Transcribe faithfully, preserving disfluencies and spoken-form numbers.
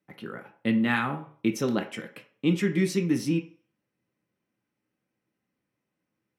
Acura. And now it's electric. Introducing the Z...